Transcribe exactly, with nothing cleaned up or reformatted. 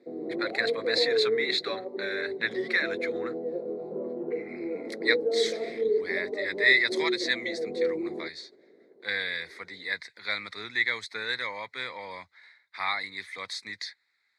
Ekspert Kasper, hvad siger det så mest om? Øh, La Liga eller Girona? Jeg, ja, det er det. Jeg tror, det ser mest om Girona, faktisk. Øh, fordi at Real Madrid ligger jo stadig deroppe og har egentlig et flot snit.